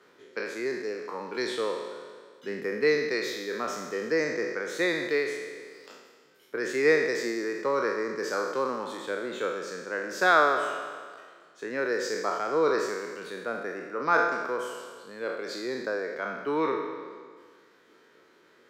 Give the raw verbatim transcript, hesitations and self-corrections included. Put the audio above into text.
presidente del Congreso de Intendentes y demás intendentes presentes, presidentes y directores de entes autónomos y servicios descentralizados, señores embajadores y representantes diplomáticos, señora presidenta de Cantur,